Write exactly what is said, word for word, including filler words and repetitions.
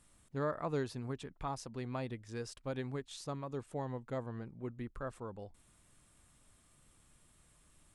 There are others in which it possibly might exist, but in which some other form of government would be preferable.